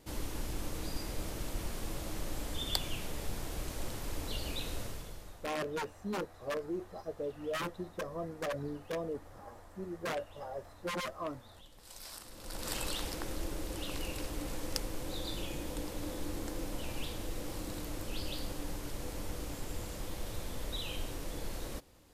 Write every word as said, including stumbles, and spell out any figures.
بررسی تاریخ ادبیات جهان و میزان تأثیر و تأثیر آن.